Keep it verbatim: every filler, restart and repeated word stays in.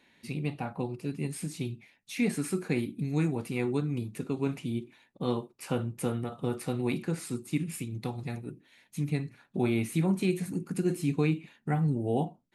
去一边打工这件事情，确实是可以，因为我今天问你这个问题而成真的，而成为一个实际的行动这样子。今天我也希望借这个这个机会，让我